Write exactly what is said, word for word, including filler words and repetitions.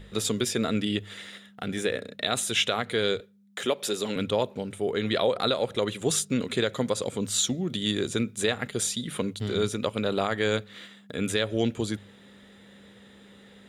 Das ist so ein bisschen an die, an diese erste starke Klopp-Saison in Dortmund, wo irgendwie auch, alle auch, glaube ich, wussten, okay, da kommt was auf uns zu. Die sind sehr aggressiv und mhm. äh, sind auch in der Lage, in sehr hohen Positionen